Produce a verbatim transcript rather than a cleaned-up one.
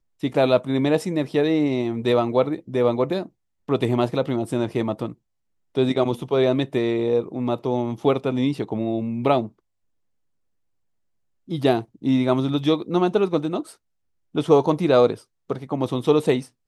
Sí, claro, la primera sinergia de, de vanguardia, de vanguardia protege más que la primera sinergia de matón. Entonces, digamos, tú podrías meter un matón fuerte al inicio, como un Brown, y ya. Y digamos, los, yo normalmente los Golden Ox los juego con tiradores, porque como son solo seis.